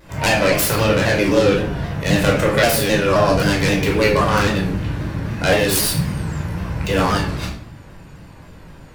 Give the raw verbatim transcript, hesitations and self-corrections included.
I have like some load, a heavy load, and if I procrastinate at all, then I'm going to get way behind, and I just get on.